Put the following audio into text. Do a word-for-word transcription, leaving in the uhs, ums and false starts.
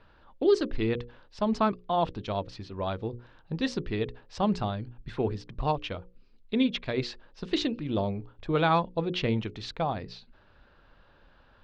always appeared sometime after Jarvis's arrival and disappeared sometime before his departure, in each case sufficiently long to allow of a change of disguise.